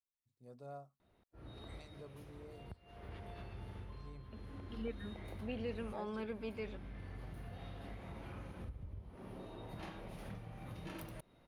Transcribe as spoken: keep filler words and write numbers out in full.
Ya da N W A. Bileyim. Bilirim. Bilirim. Sence? Onları bilirim.